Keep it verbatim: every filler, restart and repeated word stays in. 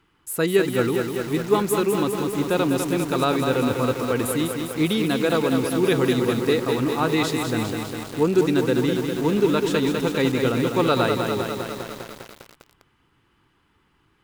ಸಯ್ಯದ್ಗಳು, ವಿದ್ವಾಂಸರು ಮತ್ತು ಇತರ ಮುಸ್ಲಿಂ ಕಲಾವಿದರನ್ನು ಹೊರತುಪಡಿಸಿ ಇಡೀ ನಗರವನ್ನು ಸೂರೆಹೊಡೆಯುವಂತೆ ಅವನು ಆದೇಶಿಸಿದನು. ಒಂದು ದಿನದಲ್ಲಿ ಒಂದು ಲಕ್ಷ ಯುದ್ಧ ಕೈದಿಗಳನ್ನು ಕೊಲ್ಲಲಾಯಿತು.